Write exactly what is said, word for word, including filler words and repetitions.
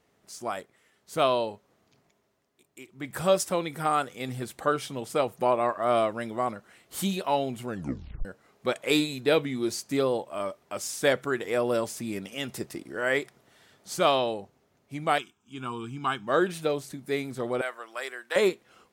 It's like, so it, because Tony Khan in his personal self bought our uh, Ring of Honor, he owns Ring of Honor, but A E W is still a, a separate L L C and entity, right? So he might, you know, he might merge those two things or whatever later date,